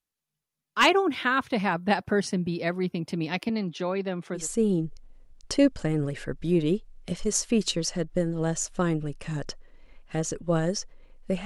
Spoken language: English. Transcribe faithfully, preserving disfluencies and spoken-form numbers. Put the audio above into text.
I don't have to have that person be everything to me. I can enjoy them for the seen, too plainly for beauty, if his features had been less finely cut. As it was,